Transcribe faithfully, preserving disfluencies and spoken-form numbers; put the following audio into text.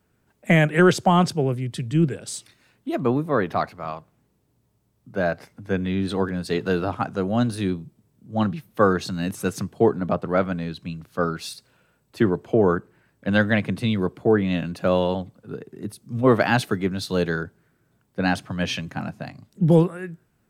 and irresponsible of you to do this. Yeah, but we've already talked about that the news organization, the, the the ones who want to be first, and it's that's important about the revenues being first to report, and they're going to continue reporting it until it's more of ask forgiveness later than ask permission kind of thing. Well,